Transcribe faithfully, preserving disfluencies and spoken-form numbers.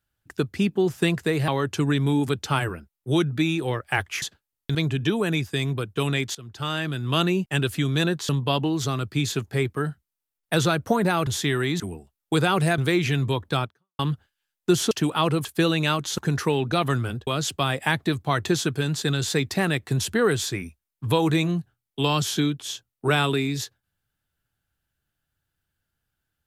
The people think they have power to remove a tyrant, would-be or actually to do anything but donate some time and money and a few minutes some bubbles on a piece of paper. As I point out in a series, without invasion book dot com, the to out of filling out some controlled government was by active participants in a satanic conspiracy, voting, lawsuits, rallies,